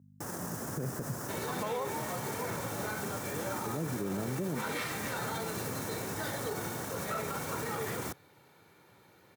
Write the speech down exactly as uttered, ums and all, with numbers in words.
マジで何でも